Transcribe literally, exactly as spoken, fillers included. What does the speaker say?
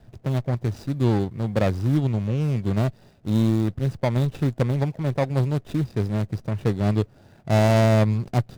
tem acontecido no Brasil, no mundo, né? E principalmente também vamos comentar algumas notícias, né, que estão chegando uh, aqui